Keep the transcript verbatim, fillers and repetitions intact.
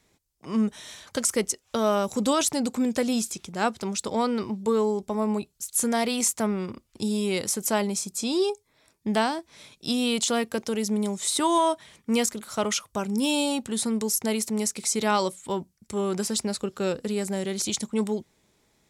как сказать, художественной документалистики, да, потому что он был, по-моему, сценаристом и социальной сети, да, и человек, который изменил все, несколько хороших парней, плюс он был сценаристом нескольких сериалов, достаточно, насколько я знаю, реалистичных. У него был